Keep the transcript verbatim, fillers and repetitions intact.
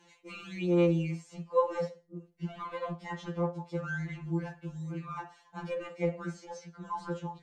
E siccome a me non piace troppo chiamare i buratori, ma anche perché qualsiasi cosa c'è un